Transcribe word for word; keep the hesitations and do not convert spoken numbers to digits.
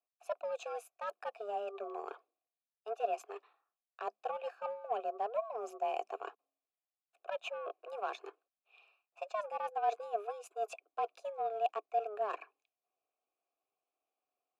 Все получилось так, как я и думала. Интересно, а троллиха Молли додумалась до этого? Впрочем, неважно. Сейчас гораздо важнее выяснить, покинул ли отель Гар.